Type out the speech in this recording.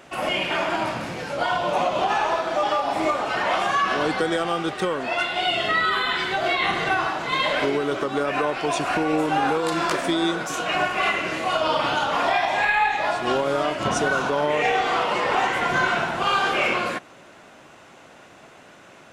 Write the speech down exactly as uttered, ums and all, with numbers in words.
Och italienarna tungt. Joel etablerar bra position, lugnt och fint. Svoja passerar gard.